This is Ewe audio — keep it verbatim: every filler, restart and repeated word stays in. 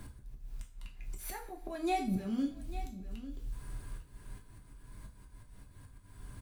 Seƒoƒo nye gbemu.